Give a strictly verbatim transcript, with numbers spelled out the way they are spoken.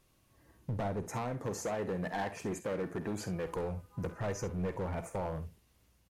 By the time Poseidon actually started producing nickel, the price of nickel had fallen.